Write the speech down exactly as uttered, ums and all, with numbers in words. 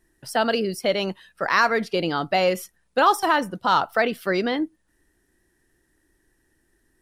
somebody who's hitting for average, getting on base, but also has the pop. Freddie Freeman.